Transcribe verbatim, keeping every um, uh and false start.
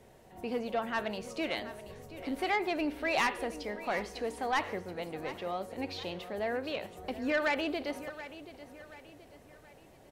because you don't have any students, consider giving free access to your course to a select group of individuals in exchange for their reviews. If you're ready to display